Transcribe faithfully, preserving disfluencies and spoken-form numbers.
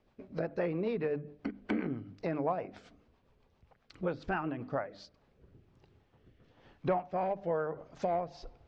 that they needed in life was found in Christ. Don't fall for false